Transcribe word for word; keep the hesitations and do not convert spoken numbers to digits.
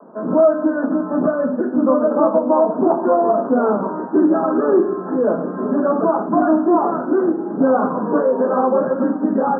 Working is information, pictures on the cover, motherfucker. See y'all leave. Yeah. Get up, get up, leave. Yeah. I'm saying that I want every shit I